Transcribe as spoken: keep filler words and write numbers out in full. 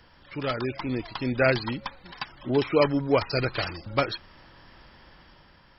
turare su ne cikin daji wasu abubuwa sadaka ne